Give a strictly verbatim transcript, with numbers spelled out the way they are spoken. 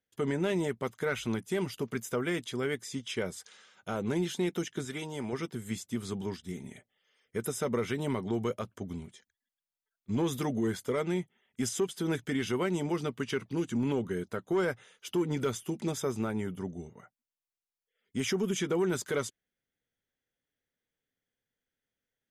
Вспоминание подкрашено тем, что представляет человек сейчас, а нынешняя точка зрения может ввести в заблуждение. Это соображение могло бы отпугнуть. Но, с другой стороны, из собственных переживаний можно почерпнуть многое такое, что недоступно сознанию другого. Еще будучи довольно скороспелым,